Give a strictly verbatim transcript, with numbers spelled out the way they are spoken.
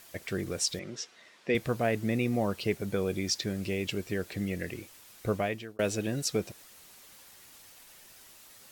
directory listings, they provide many more capabilities to engage with your community. Provide your residents with